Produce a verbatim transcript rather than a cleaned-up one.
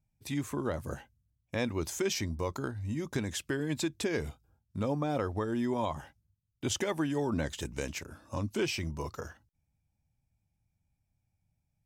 with you forever. And with Fishing Booker, you can experience it too, no matter where you are. Discover your next adventure on Fishing Booker.